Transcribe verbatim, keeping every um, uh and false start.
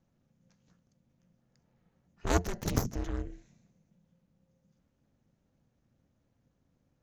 этот ресторан